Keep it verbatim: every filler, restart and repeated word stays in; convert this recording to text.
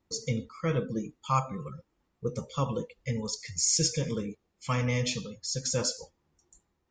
was incredibly popular with the public and was consistently financially successful.